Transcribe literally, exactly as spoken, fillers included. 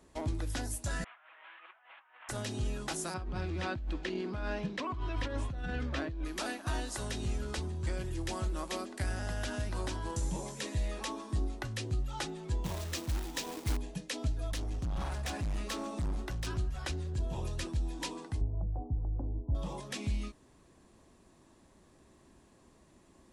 From the first time on you, I saw you had to be mine. From the first time I laid my eyes on you, girl, you one of a kind. Oh, oh, oh, yeah, oh.